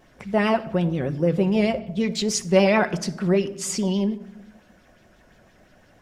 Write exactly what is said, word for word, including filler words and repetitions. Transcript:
that when you're living it, you're just there. It's a great scene.